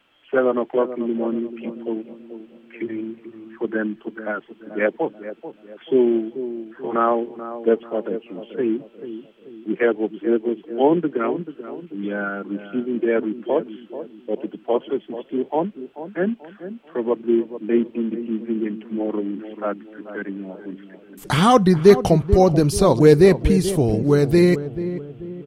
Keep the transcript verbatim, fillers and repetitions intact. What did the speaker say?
seven o'clock in the morning, people queuing for them to pass the airport. So for now, that's what I can say. We have observers on the ground. We are receiving their reports, but the process is still on, and probably late in the evening and tomorrow we'll start preparing our own. How did they comport themselves? Were they peaceful? Were they...